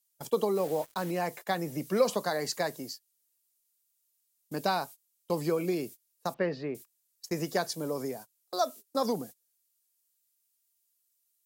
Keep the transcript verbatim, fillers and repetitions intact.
αυτό το λόγο, αν η ΑΕΚ κάνει διπλό στο Καραϊσκάκης, μετά το βιολί θα παίζει στη δικιά της μελωδία. Αλλά να δούμε.